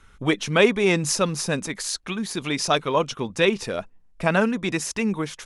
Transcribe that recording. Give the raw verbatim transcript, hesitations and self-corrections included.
which may be in some sense exclusively psychological data, can only be distinguished